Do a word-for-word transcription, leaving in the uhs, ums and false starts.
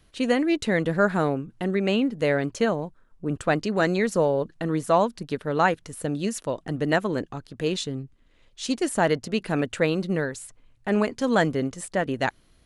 She then returned to her home and remained there until, when twenty-one years old and resolved to give her life to some useful and benevolent occupation, she decided to become a trained nurse and went to London to study that.